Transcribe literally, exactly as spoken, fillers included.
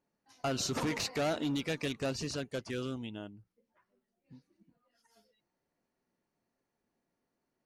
El sufix "ca" indica que el calci és el catió dominant.